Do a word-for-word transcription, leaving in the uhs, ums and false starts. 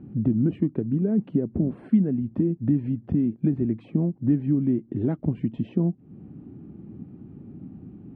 de M. Kabila qui a pour finalité d'éviter les élections, de violer la Constitution